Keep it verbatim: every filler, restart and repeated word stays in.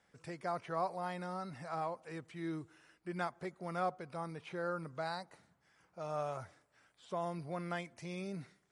Take out your outline on out. If you did not pick one up, it's on the chair in the back. Uh, Psalms one nineteen.